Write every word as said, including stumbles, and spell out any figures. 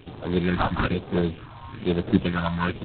I would like to check with the other people that I'm working